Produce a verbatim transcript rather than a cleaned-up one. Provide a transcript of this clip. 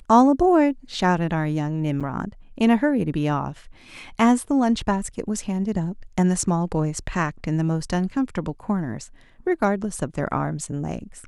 "All aboard!" shouted our young Nimrod, in a hurry to be off. As the lunch basket was handed up, and the small boys packed in the most uncomfortable corners, regardless of their arms and legs,